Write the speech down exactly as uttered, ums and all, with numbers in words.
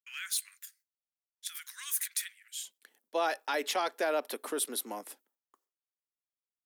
last month. So the growth continues. But I chalked that up to Christmas month.